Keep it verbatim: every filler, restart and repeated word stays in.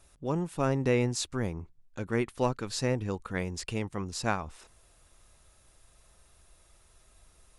One fine day in spring, a great flock of sandhill cranes came from the south.